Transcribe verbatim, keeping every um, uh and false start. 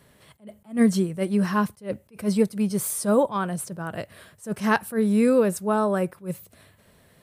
and energy that you have to, because you have to be just so honest about it. So Kat, for you as well, like with